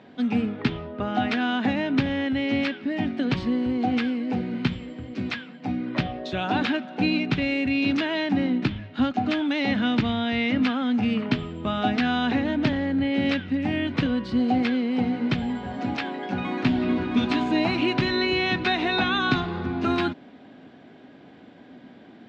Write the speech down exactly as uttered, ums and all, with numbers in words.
पाया है मैंने फिर तुझे, चाहत की तेरी मैंने हक में हवाएं मांगी, पाया है मैंने फिर तुझे। तुझसे ही दिल ये बहला